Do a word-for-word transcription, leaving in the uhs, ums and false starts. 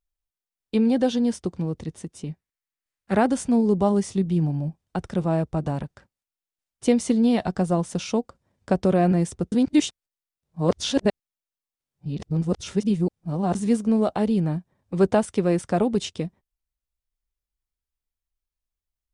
И мне даже не стукнуло тридцати. Радостно улыбалась любимому, открывая подарок. Тем сильнее оказался шок, который она испытывала. Взвизгнула Арина, вытаскивая из коробочки